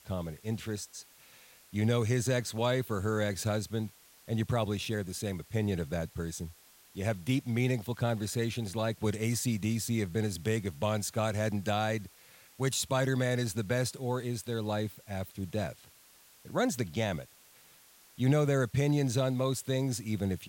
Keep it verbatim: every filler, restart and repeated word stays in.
common interests. You know his ex-wife or her ex-husband, and you probably share the same opinion of that person. You have deep, meaningful conversations like, would A C D C have been as big if Bon Scott hadn't died? Which Spider-Man is the best, or is there life after death? It runs the gamut. You know their opinions on most things, even if